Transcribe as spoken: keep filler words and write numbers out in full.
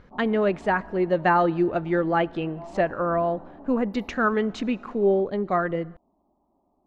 "I know exactly the value of your liking," said Earl, who had determined to be cool and guarded.